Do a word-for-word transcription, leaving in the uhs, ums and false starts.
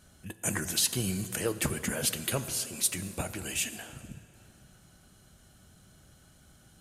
under the scheme failed to address encompassing student population.